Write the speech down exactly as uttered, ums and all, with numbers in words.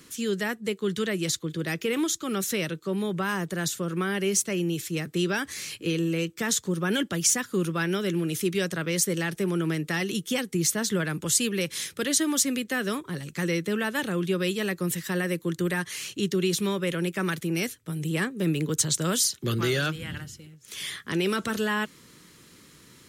Ciudad de Cultura y Escultura. Queremos conocer cómo va a transformar esta iniciativa el casco urbano, el paisaje urbano del municipio a través del arte monumental y qué artistas lo harán posible. Por eso hemos invitado al alcalde de Teulada, Raúl Llobé, y a la concejala de Cultura y Turismo, Verónica Martínez. Bon dia, benvinguts els dos. Bon dia. Bon dia, gràcies. Anem a parlar